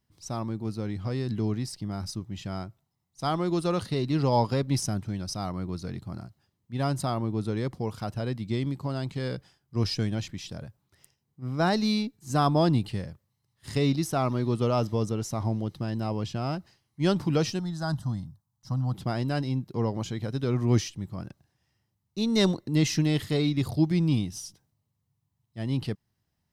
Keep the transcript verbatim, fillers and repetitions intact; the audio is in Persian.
سرمایه گذاری های لو ریسکی محسوب میشن. سرمایه گذارا خیلی راغب نیستن تو اینا سرمایه گذاری کنن، میرن سرمایه گذاری پرخطر دیگه ای میکنن که رشد و ایناش بیشتره. ولی زمانی که خیلی سرمایه گذارا از بازار سهام مطمئن نباشن، میان پولاشون رو میریزن تو این، چون مطمئنن این اوراق مشارکتی داره رشد میکنه. این نشونه خیلی خوبی نیست. یعنی اینکه